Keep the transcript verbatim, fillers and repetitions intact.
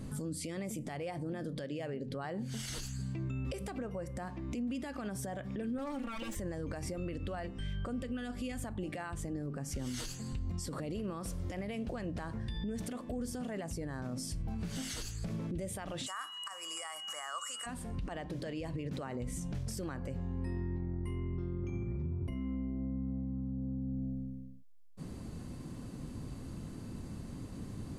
funciones y tareas de una tutoría virtual? Esta propuesta te invita a conocer los nuevos roles en la educación virtual con tecnologías aplicadas en educación. Sugerimos tener en cuenta nuestros cursos relacionados. Desarrollá habilidades pedagógicas para tutorías virtuales. Súmate.